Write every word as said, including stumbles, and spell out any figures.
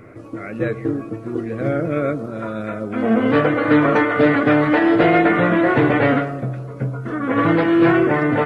على شد الهاوي